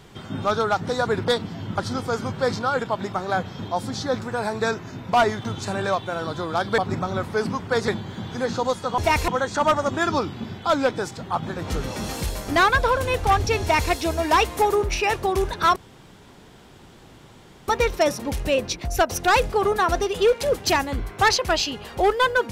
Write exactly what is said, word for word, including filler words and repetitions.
নজর রাখতেই হবে এটিতে। আর শুধু ফেসবুক পেজ নয়, এটি পাবলিক বাংলার অফিসিয়াল টুইটার হ্যান্ডেল বা ইউটিউব চ্যানেলেও আপনারা নজর রাখবেন। পাবলিক বাংলার ফেসবুক পেজে দিনের সমস্ত খবরের সবার প্রথম নির্ভুল আর লেটেস্ট আপডেটের জন্য নানা ধরনের কন্টেন্ট দেখার জন্য লাইক করুন, শেয়ার করুন আমাদের ফেসবুক পেজ, সাবস্ক্রাইব করুন আমাদের ইউটিউব চ্যানেল, পাশাপাশি অন্যান্য